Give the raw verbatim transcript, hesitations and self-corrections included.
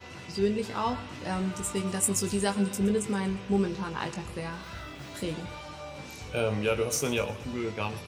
persönlich auch. Ähm, deswegen, das sind so die Sachen, die zumindest meinen momentanen Alltag sehr prägen. Ähm, ja, du hast dann ja auch Google gar nicht